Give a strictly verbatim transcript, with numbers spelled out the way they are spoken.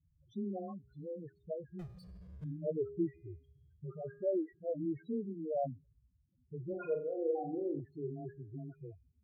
Sea moss is very spicy and other features. Like I say, when you see the um, example earlier on here, you see a nice example.